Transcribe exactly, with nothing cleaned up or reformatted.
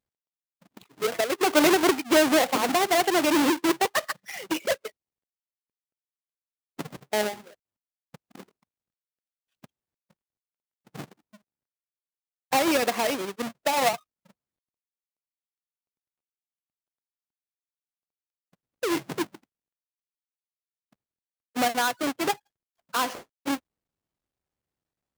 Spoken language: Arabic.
هي خلتنا كلنا برج الجوزاء فعندها ثلاثة مجانين. آه. ايوه ده حقيقي بنتطوع. ما انا عشان كده عشان